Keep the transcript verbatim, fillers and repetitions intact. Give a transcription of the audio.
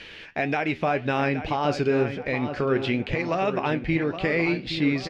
And ninety-five point nine Positive, Encouraging K-Love. I'm Peter Kay. She's